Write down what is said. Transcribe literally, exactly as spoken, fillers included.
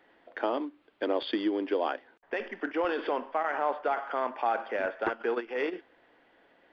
com, and I'll see you in July. Thank you for joining us on Firehouse dot com podcast. I'm Billy Hayes.